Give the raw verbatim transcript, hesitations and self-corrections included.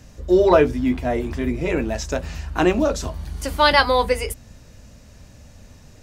all over the U K, including here in Leicester and in Worksop. To find out more, visit